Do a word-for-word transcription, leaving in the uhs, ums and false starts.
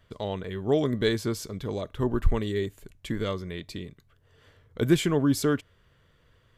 on a rolling basis until October twenty-eighth, two thousand eighteen. Additional research